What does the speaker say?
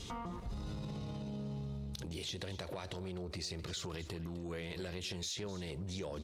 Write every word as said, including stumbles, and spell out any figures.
dieci e trentaquattro minuti sempre su Rete due, la recensione di oggi